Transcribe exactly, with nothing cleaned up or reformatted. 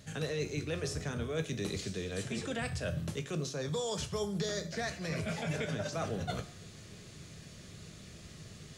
And it, it limits the kind of work he, do, he could do, you know. He's a good actor. He couldn't say, "Vorsprung, Dirk, check me." It's that one, right?